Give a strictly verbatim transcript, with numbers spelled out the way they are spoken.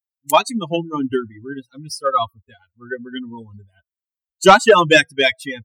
watching the home run derby, we're just, I'm going to start off with that. We're, we're going to roll into that. Josh Allen back-to-back champ.